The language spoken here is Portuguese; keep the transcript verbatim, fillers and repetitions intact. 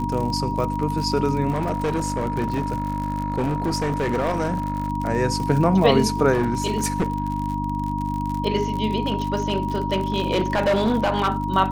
Então são quatro professoras em uma matéria só, acredita? Como o curso é integral, né? Aí é super normal tipo, eles, isso pra eles. eles. Eles se dividem, tipo assim, tu tem que. Eles cada um dá uma, uma